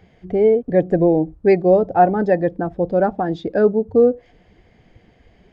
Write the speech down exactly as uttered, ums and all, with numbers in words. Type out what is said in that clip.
tê girtibû. Wê got armanca girtina fotoğrafan jî ew bû ku